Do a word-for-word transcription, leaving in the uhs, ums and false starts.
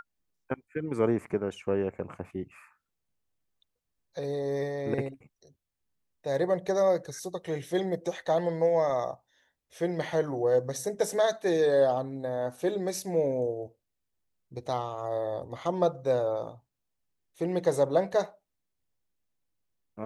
كان فيلم ظريف كده شوية، كان خفيف. إيه لكن تقريبا كده قصتك للفيلم بتحكي عنه ان هو فيلم حلو. بس انت سمعت عن فيلم اسمه بتاع محمد، فيلم كازابلانكا؟